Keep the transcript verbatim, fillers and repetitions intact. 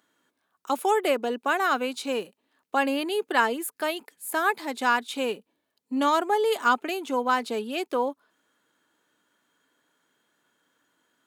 affordable પણ આવે છે પણ એની પ્રાઇસ કંઈક સાઠ હજાર છે, નોર્મલી આપણે જોવા જઈએ તો